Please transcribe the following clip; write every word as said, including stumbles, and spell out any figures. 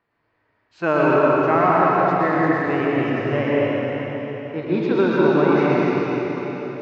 So, John experiences me as a day. In each of those relations,